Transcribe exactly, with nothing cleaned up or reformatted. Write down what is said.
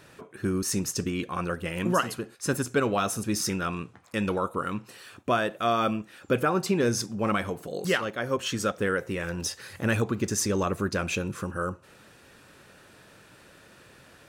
who seems to be on their game right. since, we, since it's been a while since we've seen them in the workroom. But um, but Valentina is one of my hopefuls. Yeah. Like, I hope she's up there at the end, and I hope we get to see a lot of redemption from her.